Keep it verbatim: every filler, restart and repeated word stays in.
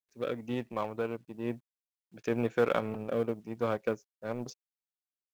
تبقى جديد مع مدرب جديد، بتبني فرقة من أول وجديد وهكذا، فاهم؟ بس